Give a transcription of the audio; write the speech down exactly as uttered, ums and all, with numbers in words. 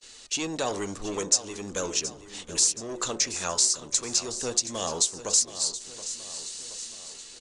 She and Dalrymple went to live in Belgium, in a small country house some twenty or thirty miles from Brussels.